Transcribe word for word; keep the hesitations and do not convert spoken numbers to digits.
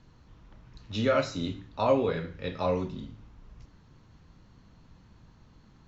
G R C, R O M and R O D.